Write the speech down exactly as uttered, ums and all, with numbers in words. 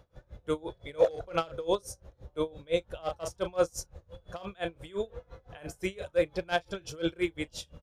to, you know, open our doors to make our customers come and view and see the international jewelry which